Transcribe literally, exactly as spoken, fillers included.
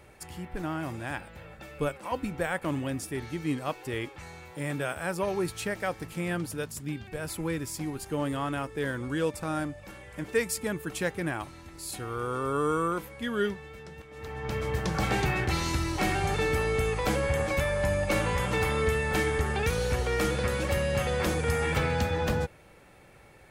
Keep an eye on that. But I'll be back on Wednesday to give you an update. And uh, as always, check out the cams. That's the best way to see what's going on out there in real time. And thanks again for checking out Surf Guru.